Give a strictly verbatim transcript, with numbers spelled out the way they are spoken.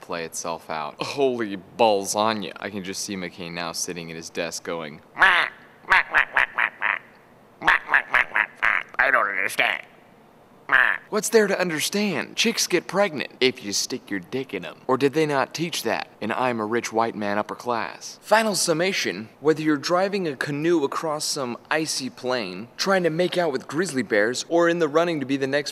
play itself out. Holy balzania. I can just see McCain now sitting at his desk going, I don't understand. What's there to understand? Chicks get pregnant if you stick your dick in them. Or did they not teach that in I'm a Rich White Man Upper Class? Final summation, whether you're driving a canoe across some icy plain, trying to make out with grizzly bears, or in the running to be the next